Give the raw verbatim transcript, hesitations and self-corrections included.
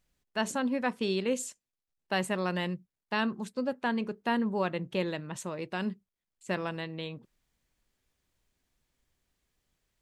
tässä on hyvä fiilis, tai sellainen, tämän, musta tuntuu, että tämä on niin kuin tämän vuoden Kelle mä soitan, sellainen niin